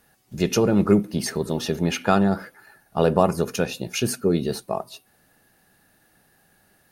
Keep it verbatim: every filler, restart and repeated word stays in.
Wieczorem grupki schodzą się w mieszkaniach, ale bardzo wcześnie wszystko idzie spać.